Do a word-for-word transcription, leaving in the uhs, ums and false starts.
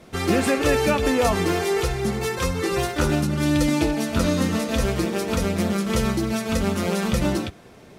Y ese gran campeón.